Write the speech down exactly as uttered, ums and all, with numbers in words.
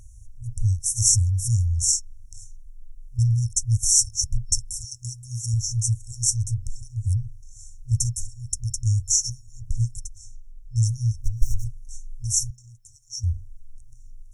repeats the same things. When met with such particular accusations of insult and pardon, the detachment may extremely picked, no open, and some occasion.